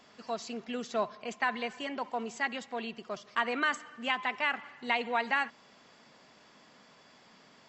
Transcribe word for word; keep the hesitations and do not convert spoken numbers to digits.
incluso estableciendo comisarios políticos, además de atacar la igualdad.